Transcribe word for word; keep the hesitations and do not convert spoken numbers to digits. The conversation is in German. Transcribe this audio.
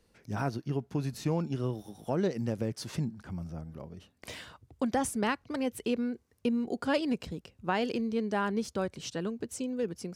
Ja, also ihre Position, ihre Rolle in der Welt zu finden, kann man sagen, glaube ich. Und das merkt man jetzt eben im Ukraine-Krieg, weil Indien da nicht deutlich Stellung beziehen will, beziehungsweise